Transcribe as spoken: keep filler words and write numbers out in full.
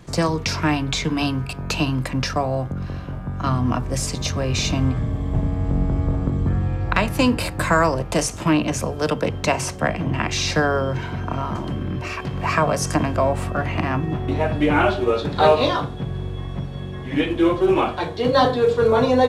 Still trying to maintain control um, of the situation. I think Carl at this point is a little bit desperate and not sure um, how it's going to go for him. You have to be honest with us and tell us. I am. You didn't do it for the money. I did not do it for the money, and I